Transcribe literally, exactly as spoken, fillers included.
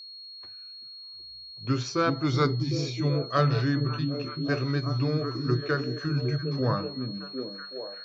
De simples additions algébriques permettent donc le calcul du point.